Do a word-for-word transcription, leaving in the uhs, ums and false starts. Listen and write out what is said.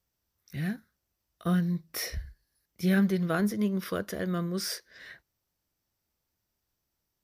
Ja? Und die haben den wahnsinnigen Vorteil, man muss